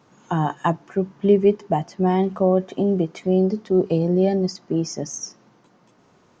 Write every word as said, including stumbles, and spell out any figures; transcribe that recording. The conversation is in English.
Uh, abruptly with Batman caught in between the two alien species.